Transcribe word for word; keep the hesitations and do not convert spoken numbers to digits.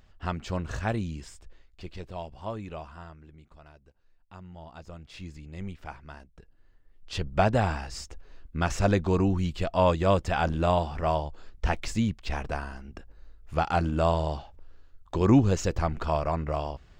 همچون خری است که کتاب‌هایی را حمل می‌کند اما از آن چیزی نمی‌فهمد. چه بد است مثل گروهی که آیات الله را تکذیب کردند و الله گروه ستمکاران را